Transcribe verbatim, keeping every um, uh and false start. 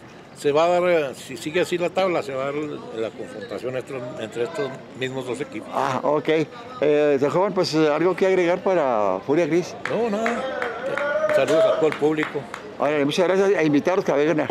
Se va a dar, si sigue así la tabla, se va a dar la confrontación entre, entre estos mismos dos equipos. Ah, ok. Eh, de joven, pues, ¿algo que agregar para Furia Gris? No, nada. Saludos a todo el público. Oye, muchas gracias, a invitarlos que vengan a